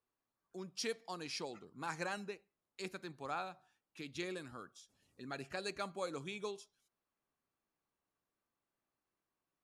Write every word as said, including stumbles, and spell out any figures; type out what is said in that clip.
un chip on his shoulder más grande esta temporada que Jalen Hurts. El mariscal de campo de los Eagles